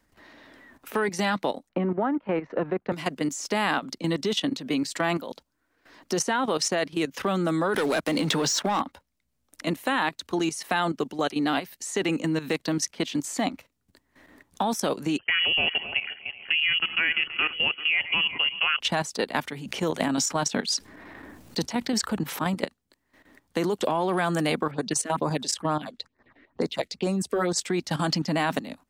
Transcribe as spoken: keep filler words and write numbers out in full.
For example, in one case, a victim had been stabbed in addition to being strangled. DeSalvo said he had thrown the murder weapon into a swamp. In fact, police found the bloody knife sitting in the victim's kitchen sink. Also, the chested after he killed Anna Slessers. Detectives couldn't find it. They looked all around the neighborhood DeSalvo had described. They checked Gainsborough Street to Huntington Avenue.